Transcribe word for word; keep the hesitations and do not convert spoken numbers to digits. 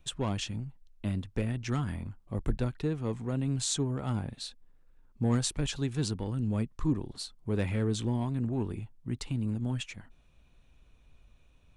washing, and bad drying are productive of running sore eyes, more especially visible in white poodles, where the hair is long and woolly, retaining the moisture.